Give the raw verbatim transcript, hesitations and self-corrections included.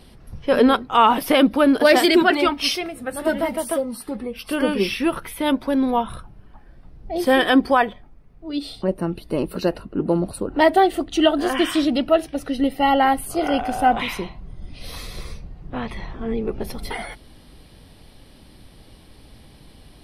Non, ah, c'est un point noir. Ouais, j'ai les poils qui ont poussé, mais c'est pas ça. Attends, attends, attends. S'il te plaît. Je te le jure que c'est un point noir. C'est un, un poil. Oui. Attends, putain, il faut que j'attrape le bon morceau. Là. Mais attends, il faut que tu leur dises ah. que si j'ai des poils, c'est parce que je l'ai fait à la cire et que ça a poussé. Ah, il veut pas sortir.